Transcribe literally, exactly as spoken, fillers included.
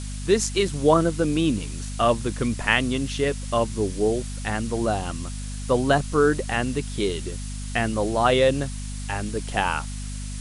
This is one of the meanings of the companionship of the wolf and the lamb, the leopard and the kid, and the lion and the calf.